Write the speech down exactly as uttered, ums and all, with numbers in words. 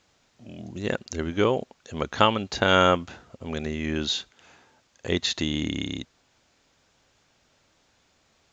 Yeah, there we go. In my common tab, I'm going to use H D